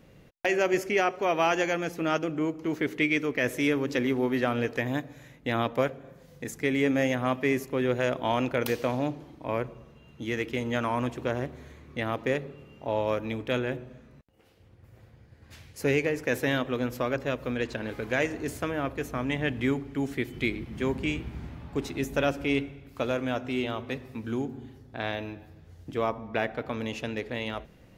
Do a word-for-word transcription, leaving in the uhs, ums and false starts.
Guys अब इसकी आपको आवाज़ अगर मैं सुना दूं डूक टू फिफ्टी की तो कैसी है वो चलिए वो भी जान लेते हैं यहाँ पर। इसके लिए मैं यहाँ पे इसको जो है ऑन कर देता हूँ और ये देखिए इंजन ऑन हो चुका है यहाँ पे और न्यूट्रल है। सो हे गाइस कैसे हैं आप लोगों, स्वागत है आपका मेरे चैनल पर। गाइस इस समय आपके सामने है ड्यूक टू फिफ्टी जो कि कुछ इस तरह के कलर में आती है यहाँ पे ब्लू एंड जो आप ब्लैक का कॉम्बिनेशन देख रहे हैं यहाँ।